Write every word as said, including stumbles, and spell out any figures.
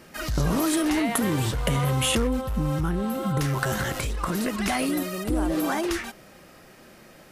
Rosamund Tullu L M Show man du ma ko raté kon nag gars yi waay